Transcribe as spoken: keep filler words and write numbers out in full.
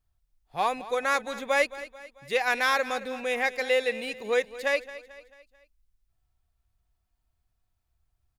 हम कोना बुझबैक जे अनार मधुमेहक लेल नीक होयत छैक?